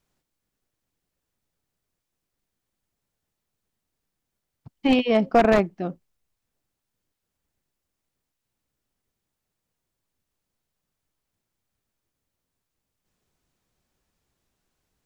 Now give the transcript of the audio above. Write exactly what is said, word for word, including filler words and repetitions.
Sí, es correcto.